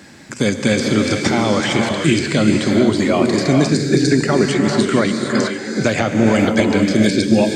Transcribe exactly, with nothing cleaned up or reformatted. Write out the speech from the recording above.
There's, there's sort of the power shift is going towards the artist, and this is this is encouraging. This is great because they have more independence, and this is what